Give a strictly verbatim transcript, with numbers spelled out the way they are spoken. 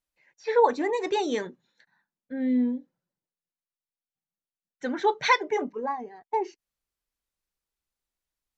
其实我觉得那个电影，嗯，怎么说，拍的并不烂呀，但是